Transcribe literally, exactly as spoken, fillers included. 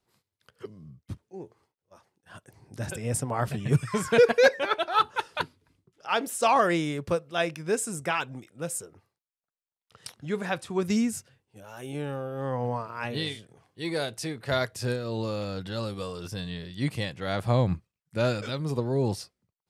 Ooh. That's the A S M R for you. I'm sorry, but like this has gotten me. Listen, you ever have two of these? Yeah, you know, I, you, you got two cocktail uh, Jelly Bellas in you. You can't drive home. That them's the rules.